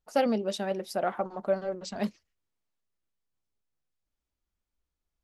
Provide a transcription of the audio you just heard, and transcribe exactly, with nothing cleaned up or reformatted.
اكتر من البشاميل بصراحة، المكرونة بالبشاميل.